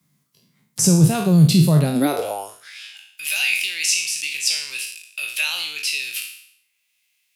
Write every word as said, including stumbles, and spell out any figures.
So without going too far down the rabbit hole, value theory seems to be concerned with evaluative